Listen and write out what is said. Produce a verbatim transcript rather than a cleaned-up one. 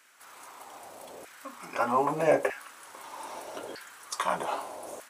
Got an old neck. It's kind of